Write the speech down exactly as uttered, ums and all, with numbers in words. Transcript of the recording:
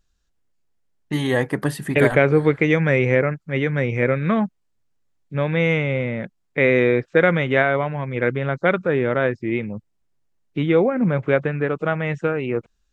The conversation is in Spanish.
Sí, hay que El especificar. caso fue que ellos me dijeron, ellos me dijeron, no, no me, eh, espérame, ya vamos a mirar bien la carta y ahora decidimos. Y yo, bueno, me fui a atender otra mesa y